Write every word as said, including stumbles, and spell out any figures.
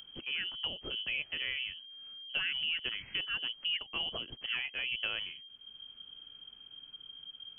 In open these days, Chinese 人是他们第二后代的人。